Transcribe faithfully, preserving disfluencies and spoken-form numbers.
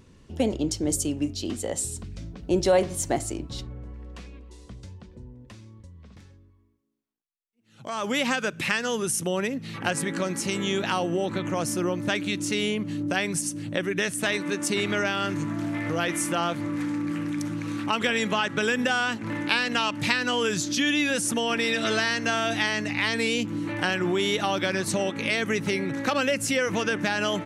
and intimacy with Jesus. Enjoy this message. All right, we have a panel this morning as we continue our walk across the room. Thank you, team. Thanks. Every, let's thank the team around. Great stuff. I'm going to invite Belinda, and our panel is Judy this morning, Orlando, and Annie, and we are going to talk everything. Come on, let's hear it for the panel.